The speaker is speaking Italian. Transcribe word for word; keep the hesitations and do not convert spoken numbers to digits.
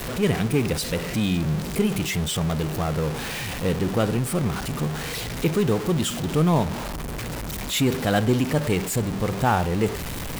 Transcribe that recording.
dire anche gli aspetti critici, insomma, del quadro, eh, del quadro informatico, e poi dopo discutono circa la delicatezza di portare le